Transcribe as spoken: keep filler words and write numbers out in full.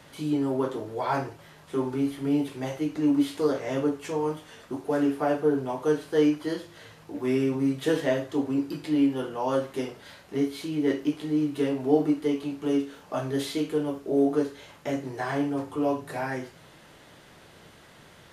fifteen over to one. So which means mathematically we still have a chance to qualify for the knockout stages, where we just have to win Italy in the last game. Let's see that Italy game will be taking place on the second of August at nine o'clock, guys.